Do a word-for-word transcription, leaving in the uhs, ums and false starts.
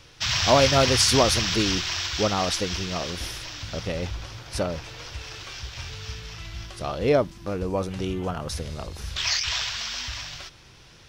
Oh wait, no, this wasn't the one I was thinking of. Okay, so so yeah, but it wasn't the one I was thinking of.